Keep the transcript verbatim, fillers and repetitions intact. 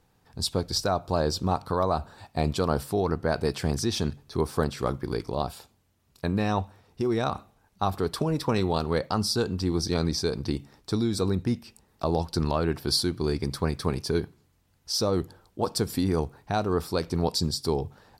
and spoke to star players Mark Corella and John O'Ford about their transition to a French rugby league life. And now, here we are, after a twenty twenty-one where uncertainty was the only certainty, Toulouse Olympique are locked and loaded for Super League in twenty twenty-two. So, what to feel, how to reflect, and what's in store?